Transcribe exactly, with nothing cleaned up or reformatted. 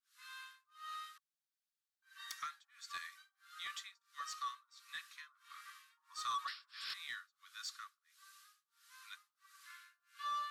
On Tuesday, U T Sports columnist Nick Cameron will celebrate fifty years with this company.